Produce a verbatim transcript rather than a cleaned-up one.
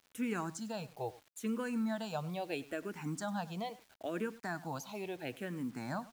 둘 여지가 있고 증거인멸의 염려가 있다고 단정하기는 어렵다고 사유를 밝혔는데요.